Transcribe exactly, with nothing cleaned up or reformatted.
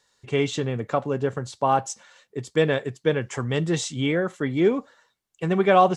in a couple of different spots. It's been a it's been a tremendous year for you. And then we got all the